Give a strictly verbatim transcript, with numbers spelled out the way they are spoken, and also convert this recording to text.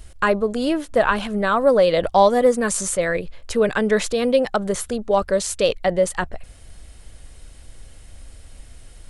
I believe that I have now related all that is necessary to an understanding of the sleepwalker's state at this epoch.